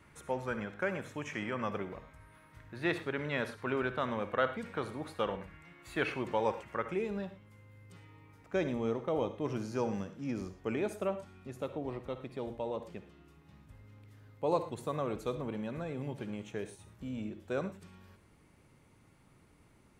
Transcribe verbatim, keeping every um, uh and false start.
сползания ткани в случае ее надрыва. Здесь применяется полиуретановая пропитка с двух сторон. Все швы палатки проклеены. Тканевые рукава тоже сделаны из полиэстера, из такого же, как и тело палатки. Палатка устанавливается одновременно, и внутренняя часть, и тент.